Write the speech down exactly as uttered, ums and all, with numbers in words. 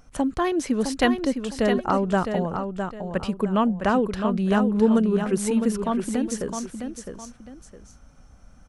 Sometimes he was Sometimes tempted he was to tell Auda all, all, all, but he could not doubt how the young woman would receive his confidences.